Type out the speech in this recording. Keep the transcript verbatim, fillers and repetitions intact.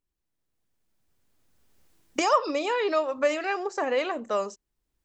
Dios mío, y no pedí una mozzarella entonces.